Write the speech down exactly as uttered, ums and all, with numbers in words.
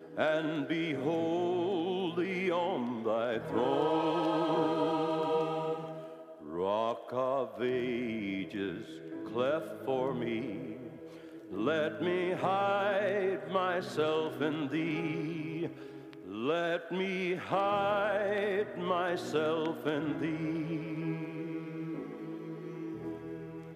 And behold thee on thy throne, Rock of ages, cleft for me, let me hide myself in thee. Let me hide myself in thee.